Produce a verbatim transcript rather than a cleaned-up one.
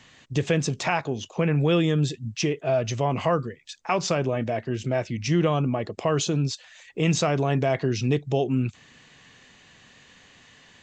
Defensive tackles, Quinnen Williams, J- uh, Javon Hargraves. Outside linebackers, Matthew Judon, Micah Parsons. Inside linebackers, Nick Bolton,